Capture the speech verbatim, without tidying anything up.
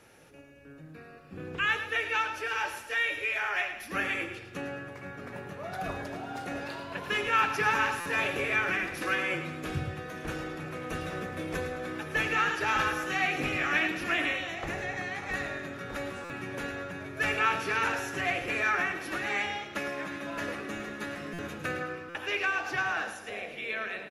I think I'll just stay here and drink. I think I'll just stay here and drink. I think I'll just stay here and drink. I think I'll just stay here and drink. I think I'll just stay here and